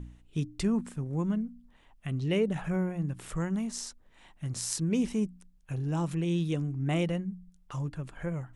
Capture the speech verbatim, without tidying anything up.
He took the woman and laid her in the furnace, and smithed a lovely young maiden out of her.